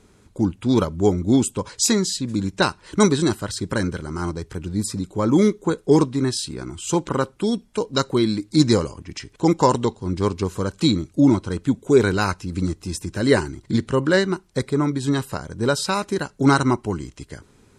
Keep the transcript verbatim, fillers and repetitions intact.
Cultura, buon gusto, sensibilità. Non bisogna farsi prendere la mano dai pregiudizi di qualunque ordine siano, soprattutto da quelli ideologici. Concordo con Giorgio Forattini, uno tra i più querelati vignettisti italiani. Il problema è che non bisogna fare della satira un'arma politica.